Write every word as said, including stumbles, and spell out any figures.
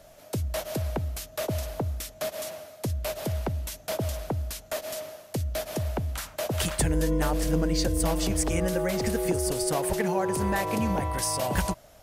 Keep turning the knob till the money shuts off. Sheepskin in the range cause it feels so soft. Working hard as a Mac and you Microsoft. Got the